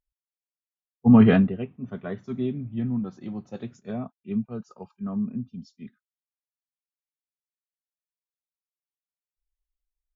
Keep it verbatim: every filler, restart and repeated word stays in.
Um euch einen direkten Vergleich zu geben, hier nun das Evo Z X R, ebenfalls aufgenommen in Teamspeak.